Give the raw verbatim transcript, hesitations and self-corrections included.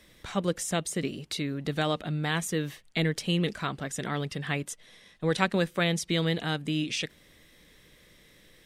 public subsidy to develop a massive entertainment complex in Arlington Heights. And we're talking with Fran Spielman of the Chicago